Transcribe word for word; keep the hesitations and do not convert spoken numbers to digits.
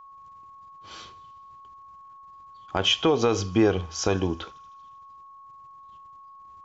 а что за сбер салют